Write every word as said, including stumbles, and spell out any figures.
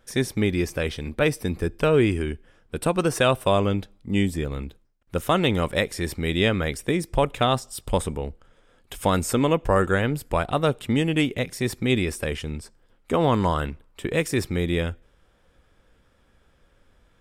access media station based in Te Tauihu, the top of the South Island, New Zealand. The funding of Access Media makes these podcasts possible. To find similar programs by other community access media stations, go online to access media